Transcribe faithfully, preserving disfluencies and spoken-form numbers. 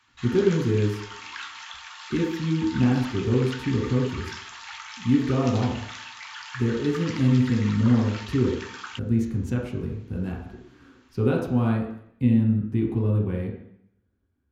The good news is, if you master those two approaches, you've got it all. There isn't anything more to it, at least conceptually, than that. So that's why in the ukulele way,